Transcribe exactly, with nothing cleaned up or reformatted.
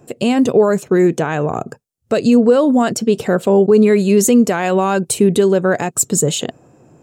and or through dialogue. But you will want to be careful when you're using dialogue to deliver exposition.